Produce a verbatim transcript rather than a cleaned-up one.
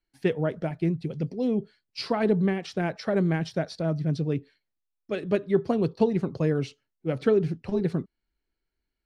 fit right back into it. The Blue try to match that, try to match that style defensively, but but you're playing with totally different players who have totally different, totally different